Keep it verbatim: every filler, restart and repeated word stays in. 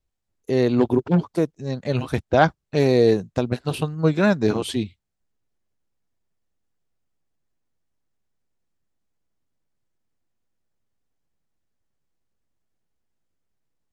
Eh, los grupos que, en, en los que estás eh, tal vez no son muy grandes, ¿o sí?